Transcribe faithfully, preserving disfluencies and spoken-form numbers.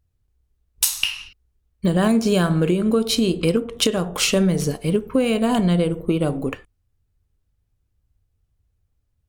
ni rangi ya muringo ki erikukira kushemeza, erikwera nari erikwiragura?